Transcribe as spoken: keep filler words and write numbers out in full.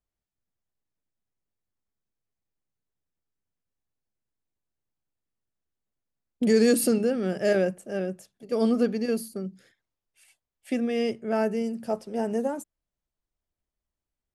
Görüyorsun değil mi? Evet, evet. Bir de onu da biliyorsun. Firmaya verdiğin kat, yani neden